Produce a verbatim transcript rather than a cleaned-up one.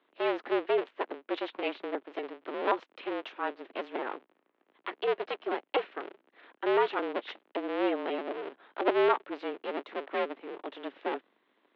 He was convinced that the British nation represented the lost ten tribes of Israel, and in particular Ephraim, a matter on which, as a mere laywoman, I would not presume either to agree with him or to defer.